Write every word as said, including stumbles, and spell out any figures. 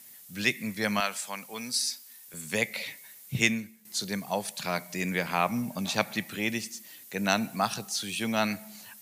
blicken wir mal von uns weg hin zu dem Auftrag, den wir haben. Und ich habe die Predigt genannt, mache zu Jüngern